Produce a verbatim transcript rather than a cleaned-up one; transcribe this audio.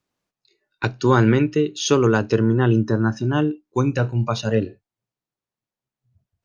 Actualmente sólo la terminal internacional cuenta con pasarela.